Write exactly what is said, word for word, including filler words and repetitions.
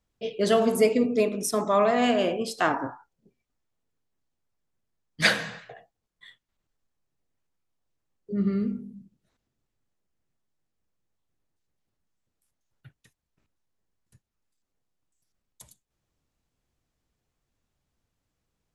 Eu já ouvi dizer que o tempo de São Paulo é instável. Uhum.